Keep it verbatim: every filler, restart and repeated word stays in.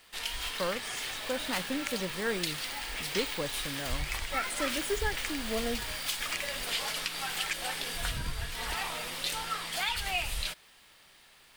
first question. I think this is a very big question, though. Right, so this is actually one of...